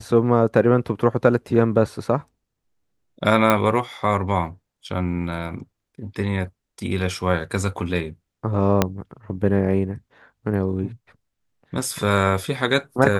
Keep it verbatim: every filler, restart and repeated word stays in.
بس هما تقريبا انتوا بتروحوا تلات ايام بس، صح؟ انا بروح اربعة عشان آه، الدنيا تقيلة شوية كذا كلية. اه، ربنا يعينك، ربنا يقويك. بس ففي حاجات.